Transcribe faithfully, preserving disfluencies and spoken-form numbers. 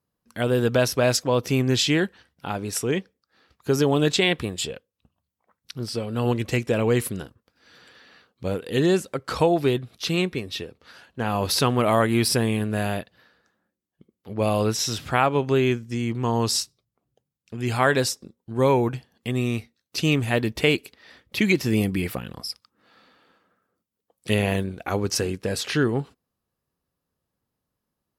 Are they the best basketball team this year? Obviously, because they won the championship. And so no one can take that away from them. But it is a COVID championship. Now, some would argue saying that, well, this is probably the most, the hardest road any team had to take to get to the N B A Finals. And I would say that's true.